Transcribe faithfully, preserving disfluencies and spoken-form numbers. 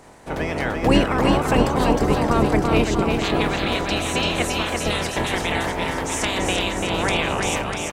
Coming in here. We are often called to be confrontational. Here with me in D C is Fox News contributor Sandy Rios.